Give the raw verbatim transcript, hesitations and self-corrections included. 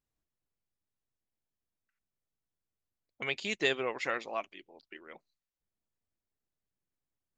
I mean, Keith David overshadowed a lot of people, let's be real.